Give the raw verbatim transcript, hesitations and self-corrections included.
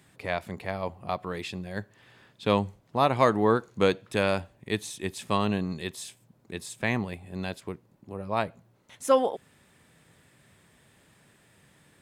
calf and cow operation there. So a lot of hard work, but uh, it's it's fun and it's it's family, and that's what, what I like. So